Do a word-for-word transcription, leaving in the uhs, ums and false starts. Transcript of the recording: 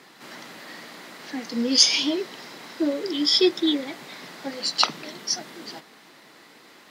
for the music. Well, you should hear it. I'll just check it. Something's up.